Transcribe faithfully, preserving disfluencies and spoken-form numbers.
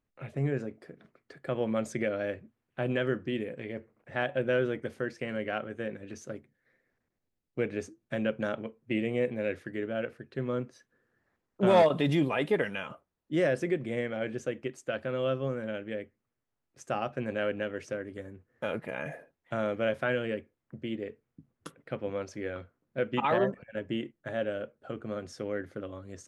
I think it was like a couple of months ago. I I never beat it. Like I had that was like the first game I got with it, and I just like would just end up not beating it, and then I'd forget about it for two months. Well, um, did you like it or no? Yeah, it's a good game. I would just like get stuck on a level, and then I'd be like stop, and then I would never start again. Okay. Uh, but I finally like beat it a couple of months ago. I beat I that, and I beat. I had a Pokemon Sword for the longest